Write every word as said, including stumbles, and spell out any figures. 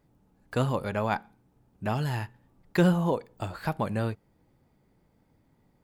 Cơ hội ở đâu ạ? Đó là cơ hội ở khắp mọi nơi.